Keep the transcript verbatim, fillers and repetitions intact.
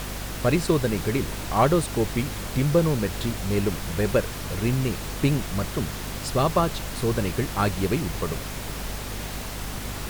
பரிசோதனைகளில் otoscopy, tympanometry, மேலும் weber, Rinne, ping மற்றும் ஸ்வாபாச் சோதனைகள் ஆகியவை உட்படும்.